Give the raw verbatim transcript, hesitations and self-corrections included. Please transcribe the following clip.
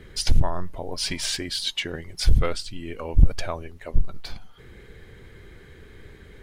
Its foreign policy ceased during its first year of Italian government.